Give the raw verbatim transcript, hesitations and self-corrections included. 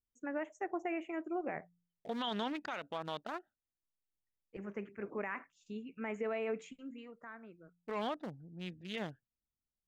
mas acho que você consegue achar em outro lugar. Como é o nome, cara? Pode anotar? Eu vou ter que procurar aqui, mas eu aí eu te envio, tá, amigo? Pronto, me envia.